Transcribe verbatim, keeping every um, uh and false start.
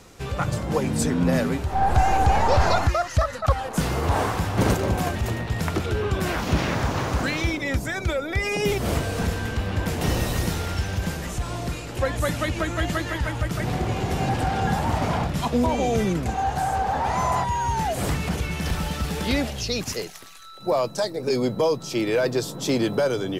That's way too leery. Reed is in the lead! Break, break, break, break, break, break, break, break, break, break. Oh! You've cheated. Well, technically we both cheated. I just cheated better than you.